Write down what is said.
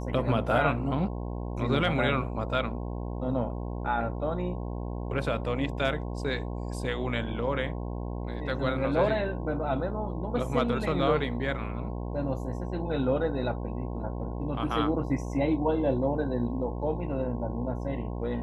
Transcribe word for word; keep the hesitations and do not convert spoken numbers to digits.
Se Los mataron, ¿no? Sí, No se lo le murieron, los mataron. mataron. No, no. A Tony, Por eso a Tony Stark, se, según el lore, ¿no sí, te acuerdas? según el No sé si lore, bueno, al menos, no me los mató el según el soldado del lore, invierno, ¿no? bueno, ese según el lore de la película, pero es que no estoy Ajá. seguro si, si hay igual al lore de los cómics o de alguna serie, pues.